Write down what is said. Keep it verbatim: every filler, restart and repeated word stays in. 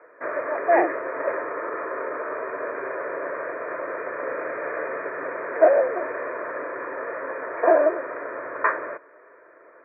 Not bad.